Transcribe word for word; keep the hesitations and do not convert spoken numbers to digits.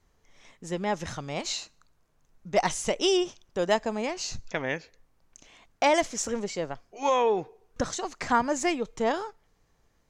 זה מאה וחמש. בעשאי, אתה יודע כמה יש? כמה יש? אלף עשרים ושבע. וואו! תחשוב כמה זה יותר